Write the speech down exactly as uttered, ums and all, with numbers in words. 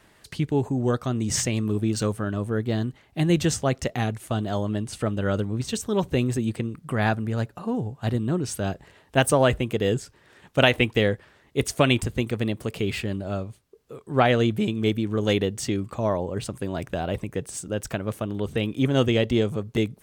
people who work on these same movies over and over again, and they just like to add fun elements from their other movies, just little things that you can grab and be like, oh, I didn't notice that. That's all I think it is. But I think they're, it's funny to think of an implication of Riley being maybe related to Carl or something like that. I think that's that's kind of a fun little thing, even though the idea of a big